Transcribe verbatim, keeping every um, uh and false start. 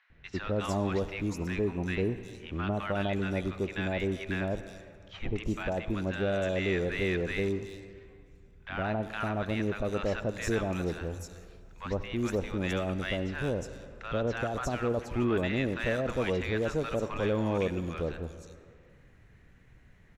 तिथं गाउँ बस्ती घुम्दै घुम्दै हिमा कर्णाली नदीको किनारै किनार खेतीपाती मजाले हेर्दै हेर्दै डाँडा काँडा पनि यताको त असाध्यै राम्रो छ। बस्ती बस्ती हुँदै आउनु पाइन्छ, तर चार पाँचवटा पुल भने तयार त भइसकेको छ, तर खोलामा ओर्लिनु पर्छ।